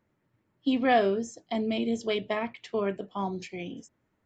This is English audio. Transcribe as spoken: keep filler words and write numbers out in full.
He rose and made his way back toward the palm trees.